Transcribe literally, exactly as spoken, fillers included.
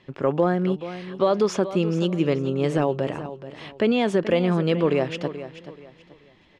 problémy, Vlado sa tým nikdy veľmi nezaoberal. Peniaze pre neho neboli až tak